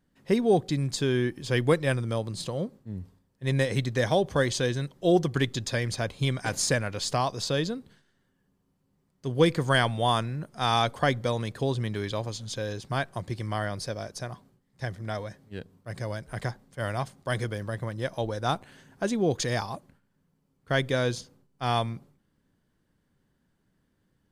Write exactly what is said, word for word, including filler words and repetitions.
He walked into, so he went down to the Melbourne Storm, mm. and in there he did their whole preseason. All the predicted teams had him at centre to start the season. The week of round one, uh, Craig Bellamy calls him into his office and says, "Mate, I'm picking Marion Seve at centre." Came from nowhere. Yeah. Branko went, "Okay, fair enough." Branko being Branko went, "Yeah, I'll wear that." As he walks out, Craig goes, um,